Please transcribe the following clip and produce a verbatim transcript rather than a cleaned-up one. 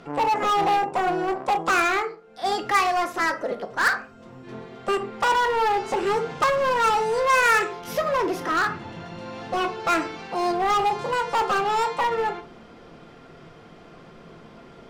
プロ入ろうと思ってた？英会話サークルとか？だったらもううち入った方がいいわ。そうなんですか？やっぱ英語はできなきゃダメと思って。